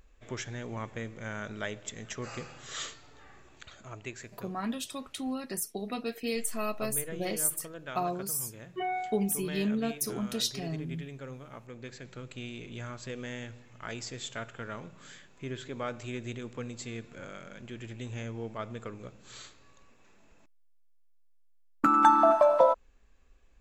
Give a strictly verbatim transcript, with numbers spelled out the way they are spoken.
Portion है वहाँ पे लाइट छोड़ के आप देख सकते हो। Kommandostruktur des Oberbefehlshabers West aus, um sie Himmler zu unterstellen. Detailing करूँगा। आप लोग देख सकते हो कि यहाँ से मैं आई से स्टार्ट कर रहा हूँ, फिर उसके बाद धीरे धीरे ऊपर नीचे जो डिटेलिंग है वो बाद में करूँगा।